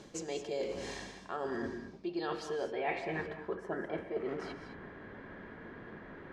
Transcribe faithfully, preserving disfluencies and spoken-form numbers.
make it um, big enough so that they actually have to put some effort into